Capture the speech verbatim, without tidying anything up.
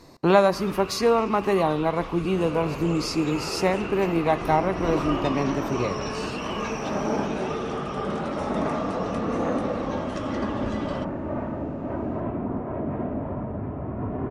La desinfecció del material i la recollida dels domicilis sempre anirà a càrrec de l'Ajuntament de Figueres.